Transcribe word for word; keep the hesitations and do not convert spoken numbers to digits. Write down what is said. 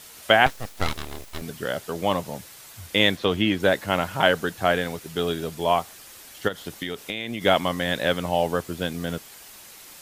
fast in the draft, or one of them. And so he is that kind of hybrid tight end with the ability to block, stretch the field. And you got my man Evan Hall representing Minnesota.